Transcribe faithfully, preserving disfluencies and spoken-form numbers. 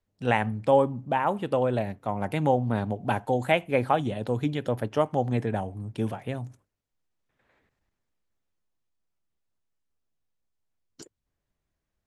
Làm tôi báo cho tôi là còn là cái môn mà một bà cô khác gây khó dễ tôi, khiến cho tôi phải drop môn ngay từ đầu, kiểu vậy không?